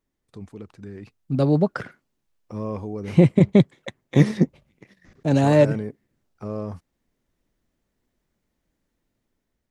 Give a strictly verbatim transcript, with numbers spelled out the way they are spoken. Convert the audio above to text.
كنت في اولى ابتدائي. ده ابو بكر. اه هو ده. انا بصراحة عارف. يعني. اه.